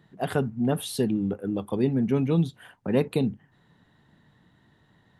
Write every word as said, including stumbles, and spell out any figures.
اخد نفس اللقبين من جون جونز، ولكن